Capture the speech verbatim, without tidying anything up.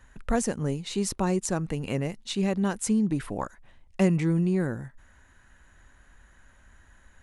Presently she spied something in it she had not seen before, and drew nearer.